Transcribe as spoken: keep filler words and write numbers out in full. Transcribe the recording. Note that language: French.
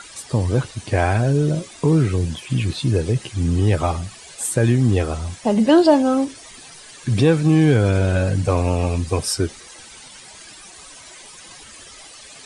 En vertical, aujourd'hui je suis avec Mira. Salut Mira. Salut Benjamin. Bienvenue euh, dans, dans ce